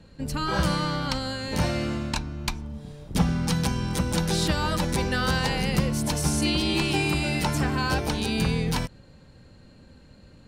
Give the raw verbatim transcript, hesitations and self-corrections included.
Time. Sure would be nice to see, to have you.